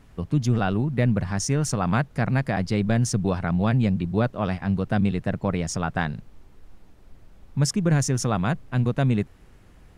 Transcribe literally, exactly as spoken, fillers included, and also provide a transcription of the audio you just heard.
tujuh lalu dan berhasil selamat karena keajaiban sebuah ramuan yang dibuat oleh anggota militer Korea Selatan. Meski berhasil selamat, anggota militer